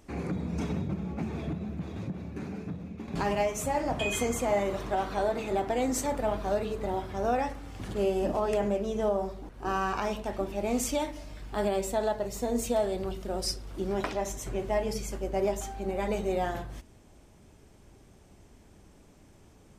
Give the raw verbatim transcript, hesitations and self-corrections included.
Agradecer la presencia de los trabajadores de la prensa, trabajadores y trabajadoras que hoy han venido a, a esta conferencia. Agradecer la presencia de nuestros y nuestras secretarios y secretarias generales de la